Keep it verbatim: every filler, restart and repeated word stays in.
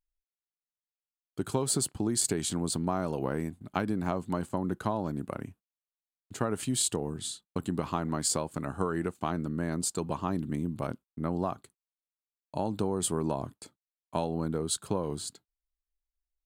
The closest police station was a mile away, and I didn't have my phone to call anybody. I tried a few stores, looking behind myself in a hurry to find the man still behind me, but no luck. All doors were locked, all windows closed.